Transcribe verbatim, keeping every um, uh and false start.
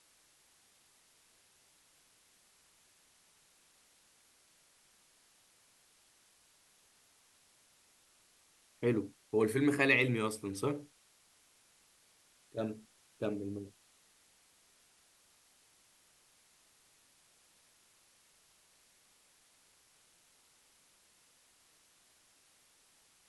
حلو. هو الفيلم خيال علمي اصلا صح؟ كمل. كمل.